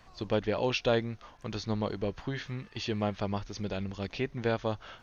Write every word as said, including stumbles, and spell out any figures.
Sobald wir aussteigen und das nochmal überprüfen, ich in meinem Fall mache das mit einem Raketenwerfer,